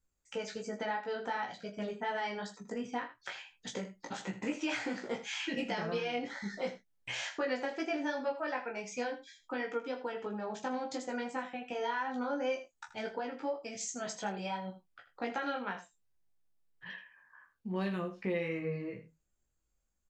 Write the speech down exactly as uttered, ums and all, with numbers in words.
que es fisioterapeuta especializada en obstetricia, obstetricia y también... Bueno, está especializado un poco en la conexión con el propio cuerpo y me gusta mucho este mensaje que das, ¿no? De el cuerpo es nuestro aliado. Cuéntanos más. Bueno, que